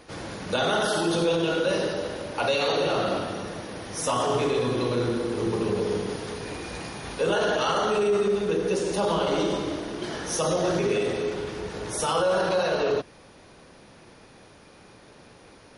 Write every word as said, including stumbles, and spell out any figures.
ధన சூச்சகங்கள்ல அடையாளம் സാമൂഹിക രംഗങ്ങൾ ഉൾപ്പെടുന്നത്. എന്നാൽ ആളുകളിൽ നിന്നും വ്യത്യസ്തമായി സമൂഹത്തിലെ സാധാരണക്കാരായ